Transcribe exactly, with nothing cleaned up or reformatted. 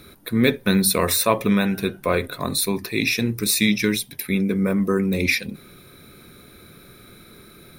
Commitments are supplemented by consultation procedures between the member nations.